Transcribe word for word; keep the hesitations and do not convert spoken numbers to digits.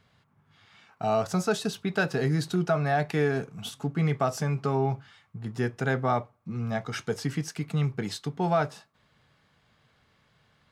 A chcem sa ešte spýtať, existujú tam nejaké skupiny pacientov, kde treba nejako špecificky k ním pristupovať?